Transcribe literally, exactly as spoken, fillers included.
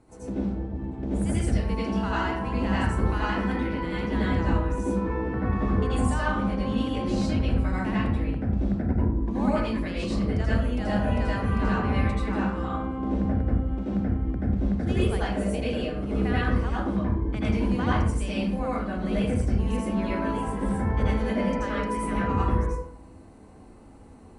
System fifty-five, three thousand five hundred ninety-nine dollars. Installing and immediately shipping from our factory. More information at w w w dot behringer dot com. Please like this video if you found it helpful, and if you'd like to stay informed on the latest in music year releases and limited time discount offers.